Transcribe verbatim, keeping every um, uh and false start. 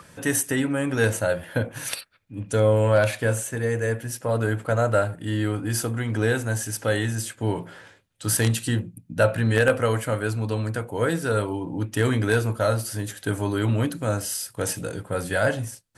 Testei o meu inglês, sabe? Então, acho que essa seria a ideia principal de eu ir pro Canadá. E, o- e sobre o inglês nesses países, tipo, tu sente que da primeira pra última vez mudou muita coisa? O, o teu inglês, no caso, tu sente que tu evoluiu muito com as, com as, cida- com as viagens?